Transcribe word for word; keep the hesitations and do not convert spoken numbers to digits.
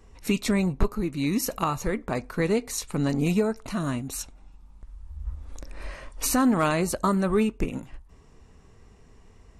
featuring book reviews authored by critics from the New York Times. Sunrise on the Reaping.